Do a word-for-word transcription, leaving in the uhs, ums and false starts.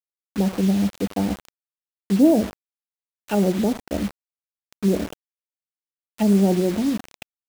Matabashi thought, good, I was Boston. Good, I'm glad you're back.